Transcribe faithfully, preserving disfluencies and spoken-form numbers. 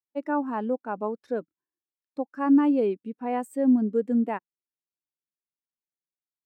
गावहा लकआपआव थ्रोब। थखा नायै बिफायासो मोनबोदोंदा।